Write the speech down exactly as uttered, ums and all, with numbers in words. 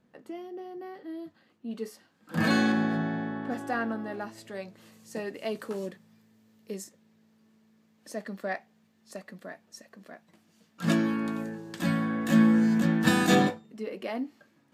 you just press down on the last string, so the A chord is second fret, second fret, second fret. Do it again.